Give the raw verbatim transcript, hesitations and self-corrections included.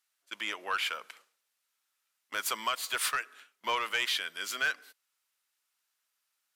to be at worship. It's a much different motivation, isn't it?